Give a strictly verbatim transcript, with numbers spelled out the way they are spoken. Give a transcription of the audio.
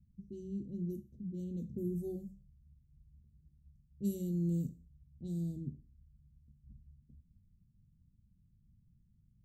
see and look to gain approval in um,